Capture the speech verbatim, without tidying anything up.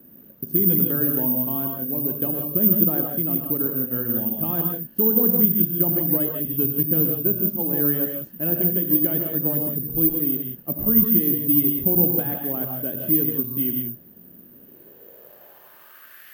seen in a very long time, and one of the dumbest things that I have seen on Twitter in a very long time. So we're going to be just jumping right into this because this is hilarious, and I think that you guys are going to completely appreciate the total backlash that she has received.